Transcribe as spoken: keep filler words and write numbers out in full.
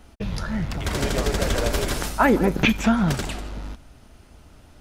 Aïe, mais putain.